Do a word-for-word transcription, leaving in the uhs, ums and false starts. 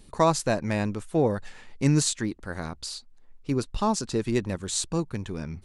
crossed that man before, in the street perhaps. He was positive he had never spoken to him.